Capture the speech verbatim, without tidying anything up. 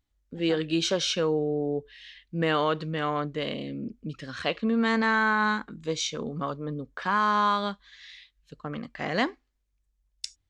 והיא הרגישה שהוא מאוד מאוד uh, מתרחק ממנה, ושהוא מאוד מנוכר, וכל מיני כאלה.